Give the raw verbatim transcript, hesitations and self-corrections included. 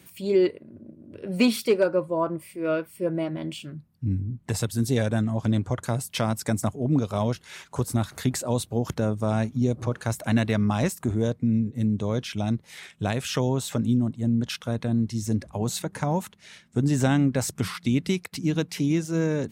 viel wichtiger geworden für, für mehr Menschen. Mhm. Deshalb sind Sie ja dann auch in den Podcast-Charts ganz nach oben gerauscht. Kurz nach Kriegsausbruch, da war Ihr Podcast einer der meistgehörten in Deutschland. Live-Shows von Ihnen und Ihren Mitstreitern, die sind ausverkauft. Würden Sie sagen, das bestätigt Ihre These,